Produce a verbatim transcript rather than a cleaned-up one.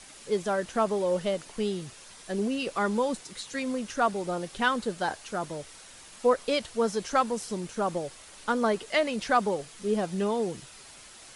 is our trouble, O head queen, and we are most extremely troubled on account of that trouble, for it was a troublesome trouble, unlike any trouble we have known.